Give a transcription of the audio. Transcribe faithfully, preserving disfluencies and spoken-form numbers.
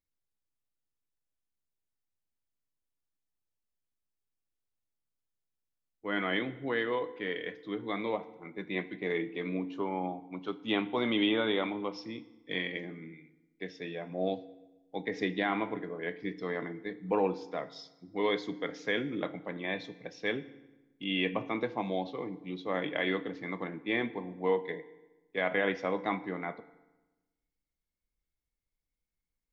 Bueno, hay un juego que estuve jugando bastante tiempo y que dediqué mucho, mucho tiempo de mi vida, digámoslo así, eh, que se llamó, o que se llama, porque todavía existe obviamente, Brawl Stars, un juego de Supercell, la compañía de Supercell, y es bastante famoso, incluso ha, ha ido creciendo con el tiempo, es un juego que, que ha realizado campeonatos